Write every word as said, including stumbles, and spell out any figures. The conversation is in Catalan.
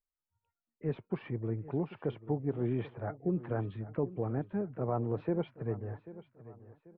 És possible inclús que es pugui registrar un trànsit del planeta davant la seva estrella.